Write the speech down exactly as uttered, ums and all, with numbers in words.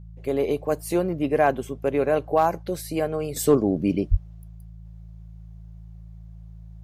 che le equazioni di grado superiore al quarto siano insolubili.